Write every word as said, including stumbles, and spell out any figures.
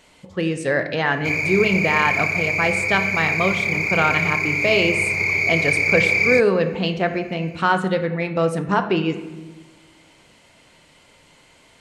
pleaser. And in doing that, okay, if I stuff my emotion and put on a happy face and just push through and paint everything positive and rainbows and puppies,